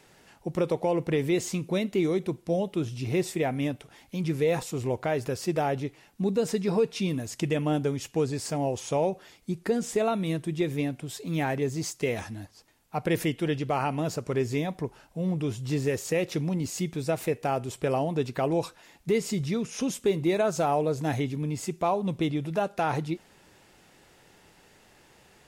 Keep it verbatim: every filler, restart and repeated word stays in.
O protocolo prevê cinquenta e oito pontos de resfriamento em diversos locais da cidade, mudança de rotinas que demandam exposição ao sol e cancelamento de eventos em áreas externas. A Prefeitura de Barra Mansa, por exemplo, um dos dezessete municípios afetados pela onda de calor, decidiu suspender as aulas na rede municipal no período da tarde